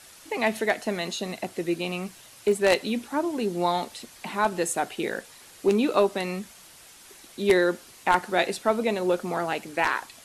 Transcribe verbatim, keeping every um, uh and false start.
thing I forgot to mention at the beginning is that you probably won't have this up here. When you open your Acrobat, it's probably going to look more like that.